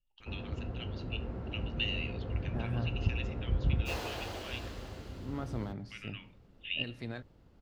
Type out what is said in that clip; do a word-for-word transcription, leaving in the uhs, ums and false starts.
cuando vamos en tramos, fin, tramos medios, porque en tramos Ajá, iniciales y tramos finales todavía no hay. más o menos, Bueno, sí. no, El ahí. final